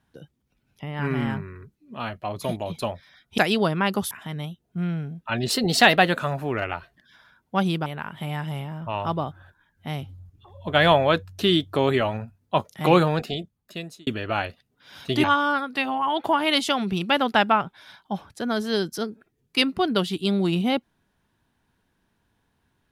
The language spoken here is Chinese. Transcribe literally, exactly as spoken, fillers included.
的。哎呀哎呀，哎，保重保重。十一月卖够还呢，嗯啊，你下你下礼拜就康复了啦。我希望啦，系啊系啊，哦、好不好？哎、欸，我跟你讲，我去高雄哦，高雄的天、欸、天气袂歹。对啊对啊，我看迄个相片，拜托台北哦，真的是这根本都是因为迄。